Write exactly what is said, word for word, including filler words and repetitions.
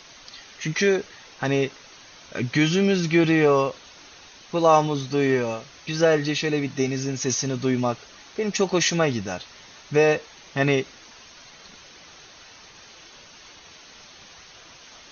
Çünkü hani gözümüz görüyor, kulağımız duyuyor. Güzelce şöyle bir denizin sesini duymak benim çok hoşuma gider. Ve hani